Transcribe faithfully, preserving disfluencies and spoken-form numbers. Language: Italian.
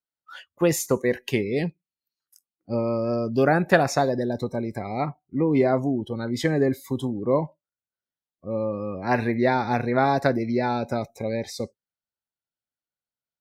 Questo perché uh, durante la saga della totalità lui ha avuto una visione del futuro uh, arrivia- arrivata, deviata attraverso